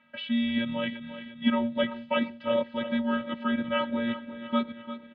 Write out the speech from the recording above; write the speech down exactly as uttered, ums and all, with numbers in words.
and like, you know, like fight tough, like they weren't afraid in that way. But